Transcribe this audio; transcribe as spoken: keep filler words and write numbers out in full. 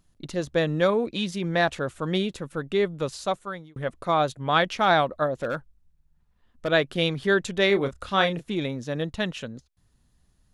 It has been no easy matter for me to forgive the suffering you have caused my child, Arthur, but I came here today with kind feelings and intentions.